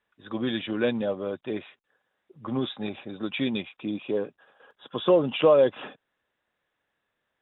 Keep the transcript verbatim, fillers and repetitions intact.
izgubili življenja v teh gnusnih zločinih, ki jih je sposoben človek